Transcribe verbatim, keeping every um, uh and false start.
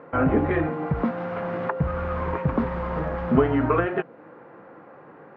Now you can, when you blend it,